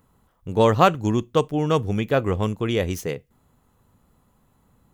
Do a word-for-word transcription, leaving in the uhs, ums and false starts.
গঢ়াত গুৰুত্বপূৰ্ণ ভূমিকা গ্ৰহণ কৰি আহিছে